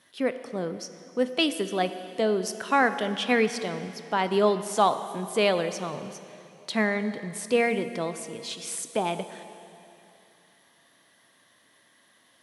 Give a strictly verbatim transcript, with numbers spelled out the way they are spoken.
Curate clothes, with faces like those carved on cherry stones by the old salts and sailors' homes, turned and stared at Dulcie as she sped,